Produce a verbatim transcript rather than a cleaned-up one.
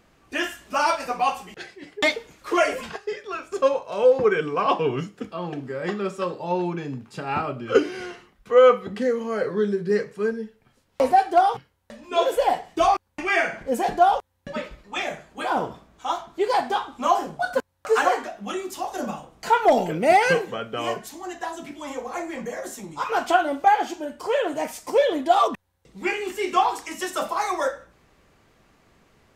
This live is about to be crazy. He looks so old and lost. Oh god, he looks so old and childish. Bro, but Kevin Hart really that funny? Is that dog? No. What is that? Dog where? Is that dog? Wait, where? Where? No. Huh? You got dog? No. What the f is I that? Don't, what are you talking about? Come on, man. My dog. We have two hundred thousand people in here. Why are you embarrassing me? I'm not trying to embarrass you, but clearly, that's clearly dog. Where do you see dogs? It's just a firework.